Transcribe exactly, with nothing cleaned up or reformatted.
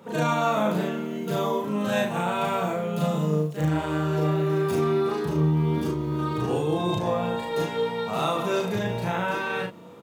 Darling, don't let our love die. Oh, what of the good times?